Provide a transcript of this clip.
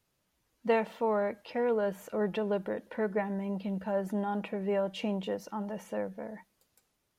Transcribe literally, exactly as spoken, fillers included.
Therefore, careless or deliberate programming can cause non-trivial changes on the server.